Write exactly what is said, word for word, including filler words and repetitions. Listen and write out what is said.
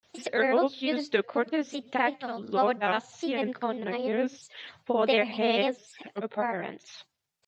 These earls used the courtesy title Lord Darcy and Conyers for their heirs' apparent.